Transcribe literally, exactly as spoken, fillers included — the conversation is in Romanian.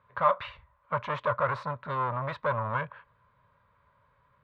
capi, aceștia care sunt numiți pe nume,